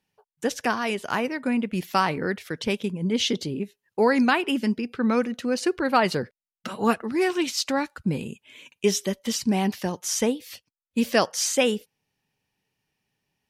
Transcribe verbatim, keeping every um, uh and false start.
This guy is either going to be fired for taking initiative, or he might even be promoted to a supervisor. But what really struck me is that this man felt safe. He felt safe